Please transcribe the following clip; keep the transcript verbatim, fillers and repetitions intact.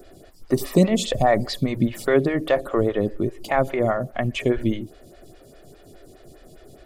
The finished eggs may be further decorated with caviar, anchovy,